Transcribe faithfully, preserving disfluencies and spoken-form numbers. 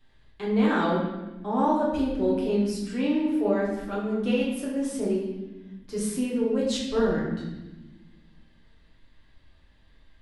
And now all the people came streaming forth from the gates of the city to see the witch burned.